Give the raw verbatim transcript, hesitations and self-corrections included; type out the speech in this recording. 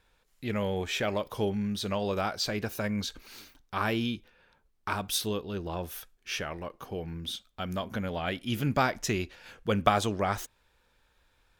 you know, Sherlock Holmes and all of that side of things. I absolutely love Sherlock Holmes. I'm not going to lie. Even back to when Basil Rath